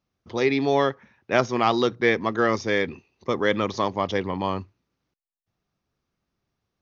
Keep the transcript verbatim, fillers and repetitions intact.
play anymore. That's when I looked at my girl and said, put Red Notice on before I change my mind.